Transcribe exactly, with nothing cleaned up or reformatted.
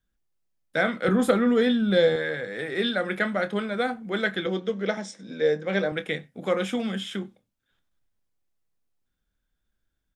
تمام. الروس قالوا له ايه ال- ايه اللي الامريكان بعته لنا ده؟ بيقول لك الهوت دوج لحس دماغ الامريكان وكرشوه ومشوه.